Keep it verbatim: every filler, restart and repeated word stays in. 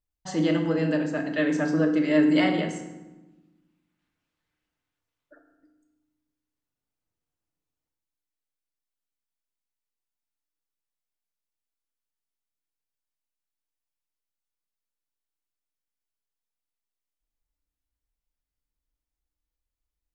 ya no podían realizar, realizar sus actividades diarias.